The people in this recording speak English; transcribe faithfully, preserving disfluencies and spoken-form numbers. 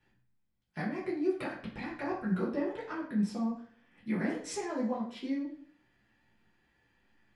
I reckon you've got to pack up and go down to Arkansas. Your Aunt Sally wants you."